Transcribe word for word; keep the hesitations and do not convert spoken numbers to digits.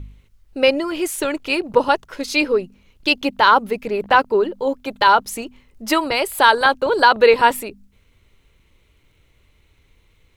ਮੈਨੂੰ ਇਹ ਸੁਣ ਕੇ ਬਹੁਤ ਖੁਸ਼ੀ ਹੋਈ ਕੀ ਕਿਤਾਬ ਵਿਕਰੇਤਾ ਕੋਲ ਉਹ ਕਿਤਾਬ ਸੀ ਜੋ ਮੈਂ ਸਾਲਾਂ ਤੋਂ ਲੱਭ ਰਿਹਾ ਸੀ।